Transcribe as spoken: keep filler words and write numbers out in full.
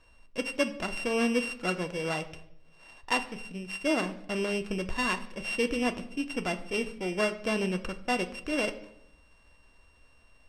It's the bustle and the struggle they like. After sitting still and learning from the past and shaping out the future by faithful work done in a prophetic spirit,